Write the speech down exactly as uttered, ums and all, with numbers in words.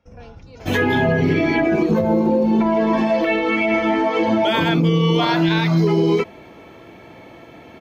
Membuat aku